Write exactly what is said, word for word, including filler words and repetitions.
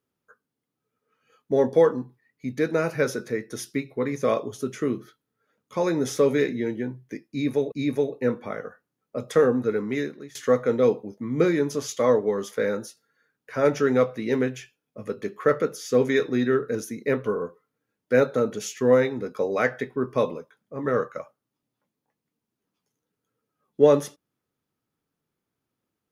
More important, he did not hesitate to speak what he thought was the truth, calling the Soviet Union the evil, evil empire, a term that immediately struck a note with millions of Star Wars fans, conjuring up the image of a decrepit Soviet leader as the emperor, bent on destroying the Galactic Republic, America. Once,